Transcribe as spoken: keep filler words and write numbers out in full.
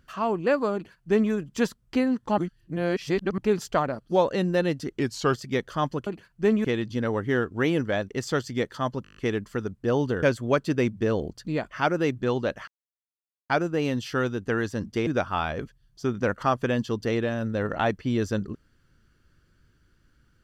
how level, then you just kill kill startups. Well, and then it it starts to get complicated. Then you, you know, we're here at reInvent. It starts to get complicated for the builder because what do they build? Yeah. How do they build it? How do they ensure that there isn't data to the Hive so that their confidential data and their I P isn't